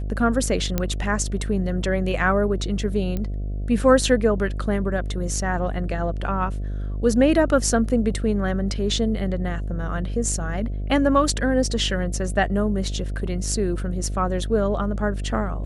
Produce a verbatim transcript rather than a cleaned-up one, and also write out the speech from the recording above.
the conversation which passed between them during the hour which intervened, before Sir Gilbert clambered up to his saddle and galloped off, was made up of something between lamentation and anathema on his side, and the most earnest assurances that no mischief could ensue from his father's will on the part of Charles.